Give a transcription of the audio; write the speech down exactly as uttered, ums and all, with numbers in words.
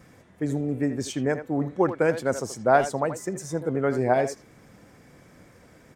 fez um investimento importante nessa cidade, são mais de cento e sessenta milhões de reais